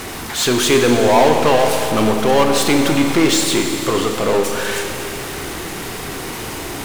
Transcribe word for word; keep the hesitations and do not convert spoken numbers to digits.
Se usedemo v avto, na motor, s tem tudi pešci pravzaprav